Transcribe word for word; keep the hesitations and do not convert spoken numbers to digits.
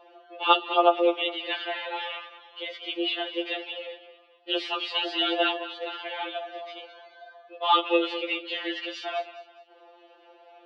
आपका बेटी का ख्याल आया कि इसकी भी शादी करनी है, जो सबसे ज्यादा उसका ख्याल रखती थी। बाप उसके लिए जहेज के साथ